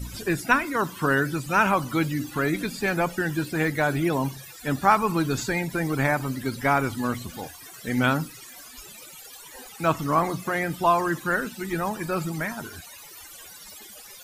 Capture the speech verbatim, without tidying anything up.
It's not your prayers. It's not how good you pray. You could stand up here and just say, hey, God, heal them. And probably the same thing would happen because God is merciful. Amen? Nothing wrong with praying flowery prayers, but, you know, it doesn't matter.